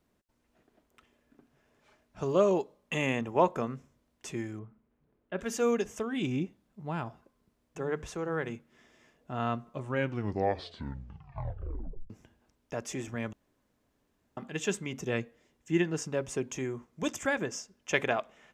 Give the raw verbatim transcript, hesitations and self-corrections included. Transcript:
Hello and welcome to episode three. Wow, third episode already. Um, of Rambling with Austin. That's who's rambling. Um, and it's just me today. If you didn't listen to episode two with Travis, check it out.